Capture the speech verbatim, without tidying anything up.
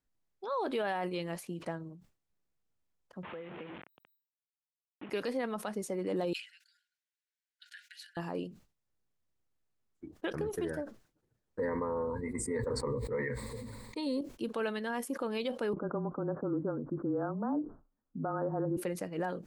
No odio a alguien así tan, tan fuerte. Y creo que sería más fácil salir de la isla ahí. Creo que También me sería, falta. sería más difícil estar solo, creo yo. Sí, y por lo menos así con ellos puede buscar como que una solución. Y si se llevan mal, van a dejar las diferencias de lado.